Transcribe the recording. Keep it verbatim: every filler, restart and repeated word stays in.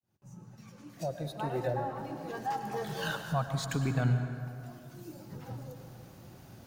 What is to be done? What is to be done?